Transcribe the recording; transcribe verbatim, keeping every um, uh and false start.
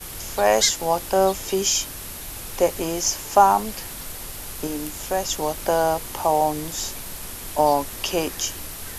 freshwater fish that is farmed in freshwater ponds or cage.